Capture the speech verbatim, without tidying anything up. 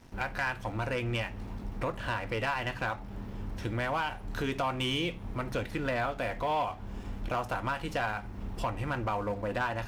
อาการของมะเร็งเนี่ยลดหายไปได้นะครับถึงแม้ว่าคือตอนนี้มันเกิดขึ้นแล้วแต่ก็เราสามารถที่จะผ่อนให้มันเบาลงไปได้นะ